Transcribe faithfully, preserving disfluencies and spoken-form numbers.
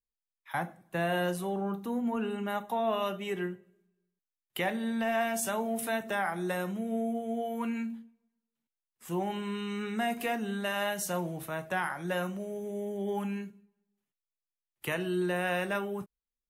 حتى زرتم المقابر كلا سوف تعلمون ثم كلا سوف تعلمون كلا لو